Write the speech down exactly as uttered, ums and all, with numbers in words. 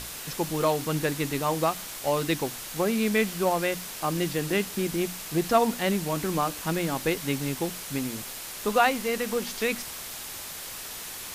इसको पूरा ओपन करके दिखाऊंगा। और देखो वही इमेज जो हमें हमने जनरेट की थी विदाउट एनी वाटरमार्क हमें यहाँ पे देखने को मिली है। तो गाइस ये देखो स्ट्रिक्स